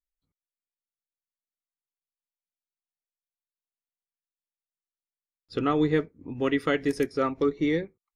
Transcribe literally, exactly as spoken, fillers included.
So now we have modified this example here.